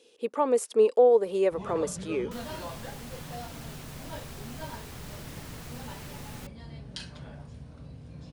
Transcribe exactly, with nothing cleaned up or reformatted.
He promised me all that he ever promised you.